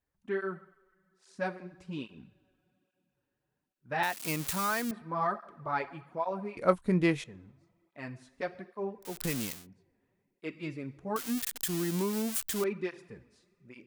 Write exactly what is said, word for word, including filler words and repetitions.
Chapter seventeen. That in times marked by equality of conditions and skeptical opinions, it is important to remove to a distance the